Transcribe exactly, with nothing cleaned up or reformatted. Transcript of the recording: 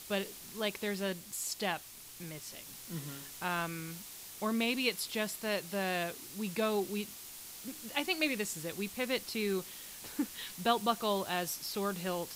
but like there's a step missing. Mm-hmm. Um, or maybe it's just that the we go we. I think maybe this is it. We pivot to belt buckle as sword hilt